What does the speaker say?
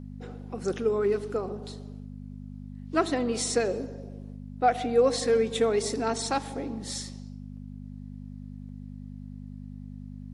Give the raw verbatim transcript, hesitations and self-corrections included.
of the glory of God. Not only so, but we also rejoice in our sufferings,